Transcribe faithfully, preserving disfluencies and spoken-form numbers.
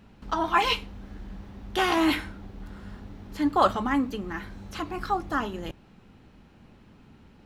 โอ๊ยแกฉันโกรธเขามากจริงๆนะฉันไม่เข้าใจเลย